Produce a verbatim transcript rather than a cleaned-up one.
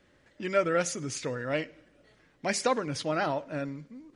You know the rest of the story, right? My stubbornness won out, and